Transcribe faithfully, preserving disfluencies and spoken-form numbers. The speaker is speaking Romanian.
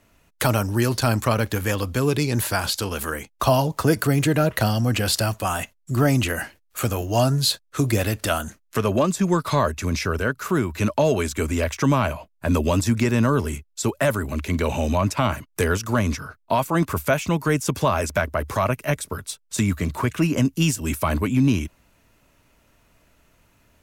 Count on real-time product availability and fast delivery. Call, click Grainger dot com or just stop by. Grainger, for the ones who get it done. For the ones who work hard to ensure their crew can always go the extra mile. And the ones who get in early so everyone can go home on time. There's Grainger, offering professional-grade supplies backed by product experts so you can quickly and easily find what you need.